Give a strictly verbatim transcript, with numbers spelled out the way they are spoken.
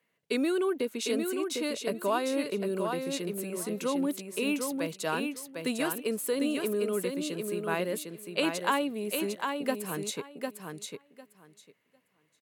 Immuno deficiency چھِ acquired immuno deficiency سنڈرومٕچ AIDS پہچان تہٕ یۄس انسٲنی immuno deficiency virus H I V سۭتۍ گژھان چھِ۔